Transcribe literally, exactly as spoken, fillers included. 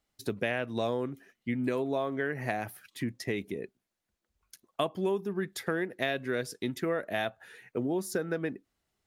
a bad loan, you no longer have to take it. Upload the return address into our app, and we'll send them an